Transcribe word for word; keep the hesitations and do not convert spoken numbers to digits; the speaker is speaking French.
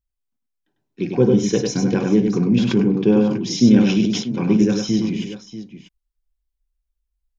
Les quadriceps interviennent comme muscle moteur ou synergique dans l'exercice du